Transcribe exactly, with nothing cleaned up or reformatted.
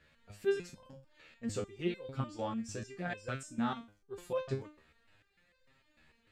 a physics model. And so behavioral comes along and says, you guys, that's not reflective.